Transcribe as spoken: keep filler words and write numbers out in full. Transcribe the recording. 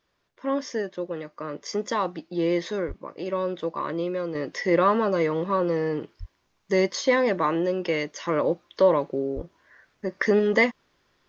프랑스 쪽은 약간 진짜 미- 예술 막 이런 쪽 아니면은 드라마나 영화는 내 취향에 맞는 게 잘 없더라고. 근데 근데